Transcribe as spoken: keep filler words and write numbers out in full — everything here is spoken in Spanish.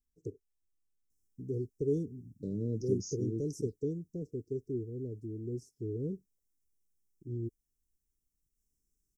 Del, tre, ah, del treinta al setenta fue que estuvimos las Jules Rubén y